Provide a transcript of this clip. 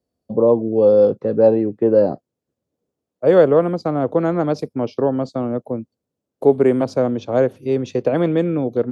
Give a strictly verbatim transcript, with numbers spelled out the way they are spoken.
أبراج وكباري وكده يعني. أيوه، اللي هو أنا مثلًا أكون أنا ماسك مشروع مثلًا وليكن كوبري مثلًا مش عارف إيه، مش هيتعمل منّه غير